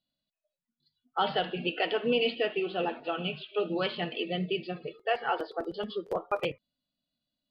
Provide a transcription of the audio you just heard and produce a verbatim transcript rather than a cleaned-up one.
Els certificats administratius electrònics produeixen idèntics efectes als escollits en suport paper.